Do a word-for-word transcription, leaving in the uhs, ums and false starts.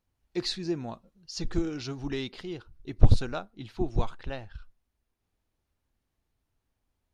Excusez-moi, c'est que je voulais écrire, et pour cela il faut voir clair.